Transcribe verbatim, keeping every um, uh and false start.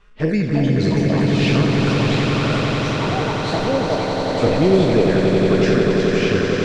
Heavy beams of light shone across the clouds. So he was there for trails of ships.